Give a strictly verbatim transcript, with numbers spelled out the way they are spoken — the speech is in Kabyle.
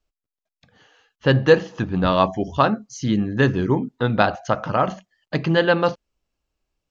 Taddart tebna ɣef uxxam, syin d adrum, mbeɛd d taqrart, akken alamma